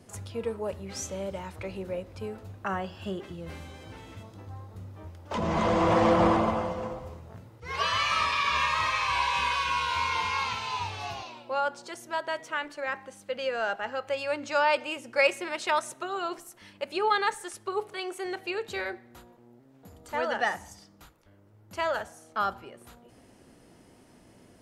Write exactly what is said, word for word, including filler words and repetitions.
Prosecutor, what you said after he raped you? I hate you. Well, it's just about that time to wrap this video up. I hope that you enjoyed these Grace and Michelle spoofs. If you want us to spoof things in the future, tell us. We're the best. Tell us. Obviously.